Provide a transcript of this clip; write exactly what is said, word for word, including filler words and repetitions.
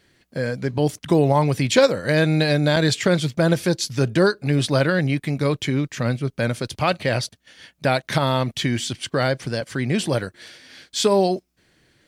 Uh, they both go along with each other, and and that is Trends with Benefits, the Dirt newsletter, and you can go to trends with benefits podcast dot com to subscribe for that free newsletter. So